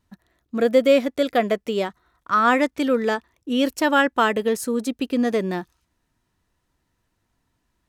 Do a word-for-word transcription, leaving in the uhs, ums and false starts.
മൃതദേഹത്തിൽ കണ്ടെത്തിയ ആഴത്തിലുള്ള ഈർച്ചവാൾ പാടുകൾ സൂചിപ്പിക്കുന്നതെന്ന്